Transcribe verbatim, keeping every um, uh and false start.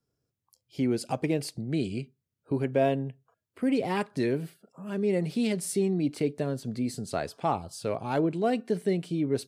he was up against me, who had been pretty active. I mean, and he had seen me take down some decent-sized pots, so I would like to think he res-